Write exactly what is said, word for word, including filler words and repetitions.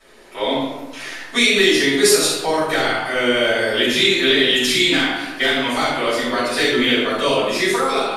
No? Qui invece in questa sporca eh, leggina che hanno fatto la cinquantasei duemilaquattordici, fra